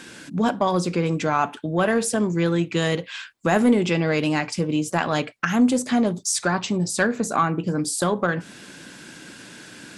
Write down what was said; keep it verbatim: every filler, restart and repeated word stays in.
what balls are getting dropped? What are some really good revenue generating activities that like I'm just kind of scratching the surface on because I'm so burned